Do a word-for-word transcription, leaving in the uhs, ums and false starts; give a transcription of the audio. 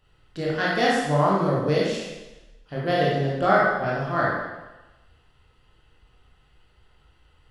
Did I guess wrong your wish? I read it in the dark by the heart.